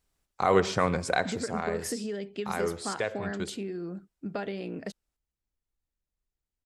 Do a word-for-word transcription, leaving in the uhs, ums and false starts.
I was shown this exercise. Books that he like gives I this platform to budding